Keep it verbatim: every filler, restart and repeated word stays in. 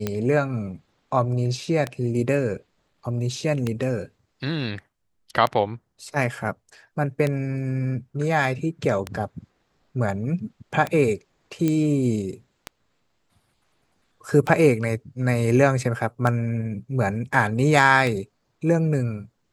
เรื่อง Omniscient Reader Omniscient Reader อืมครับผมใช่ครับมันเป็นนิยายที่เกี่ยวกับเหมือนพระเอกที่คือพระเอกในในเรื่องใช่ไหมครับมันเหมือนอ่านนิยายเรื่องหนึ่ง